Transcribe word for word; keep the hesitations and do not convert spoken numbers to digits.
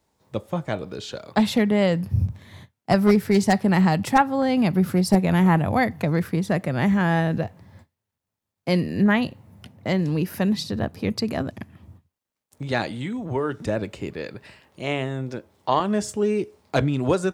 the fuck out of this show. I sure did. Every free second I had traveling, every free second I had at work, every free second I had in night, and we finished it up here together. Yeah, you were dedicated. And honestly, I mean, was it